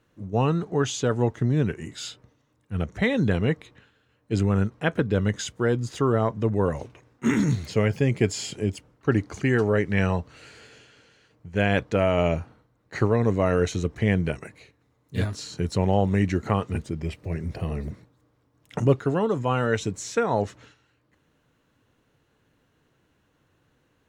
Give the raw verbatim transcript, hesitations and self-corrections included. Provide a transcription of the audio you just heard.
one or several communities. And a pandemic is when an epidemic spreads throughout the world. So I think it's it's pretty clear right now that uh, coronavirus is a pandemic. Yeah. It's, it's on all major continents at this point in time. But coronavirus itself